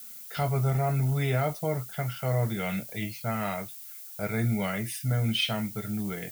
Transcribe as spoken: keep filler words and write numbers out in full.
Cafodd y rhan fwyaf o'r carcharorion eu lladd, er enghraifft, mewn siambr nwy.